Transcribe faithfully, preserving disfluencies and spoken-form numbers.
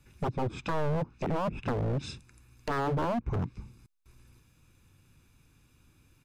you can store the air stores in the air pump.